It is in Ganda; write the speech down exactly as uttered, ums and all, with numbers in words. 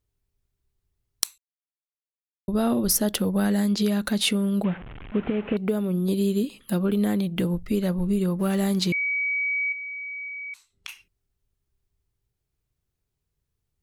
Obubaawo busatu obwa langi ya kacungwa buteekeddwa mu nnyiriri nga bulinaanidde obupiira bubiri obwa langi